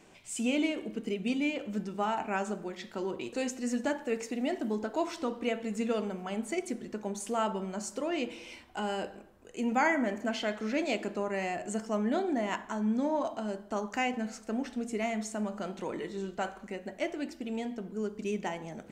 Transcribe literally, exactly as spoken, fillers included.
съели, употребили в два раза больше калорий. То есть результат этого эксперимента был таков, что при определенном майндсете, при таком слабом настрое, environment, наше окружение, которое захламленное, оно э, толкает нас к тому, что мы теряем самоконтроль. Результат конкретно этого эксперимента было переедание, например.